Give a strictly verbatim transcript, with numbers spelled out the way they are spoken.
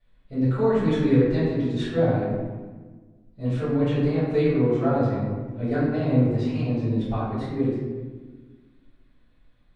In the course which we have attempted to describe, and from which a damp vapour was rising, a young man with his hands in his pockets, quitted.